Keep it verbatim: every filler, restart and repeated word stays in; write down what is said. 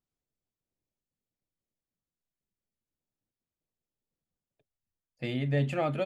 Sí, de hecho nosotros